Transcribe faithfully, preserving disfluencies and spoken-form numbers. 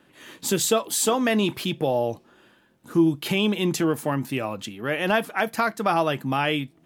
So, so, so many people who came into Reformed theology, right? And I've, I've talked about how like my